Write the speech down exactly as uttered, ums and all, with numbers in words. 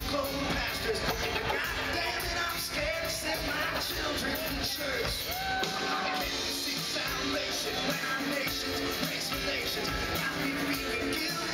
Church.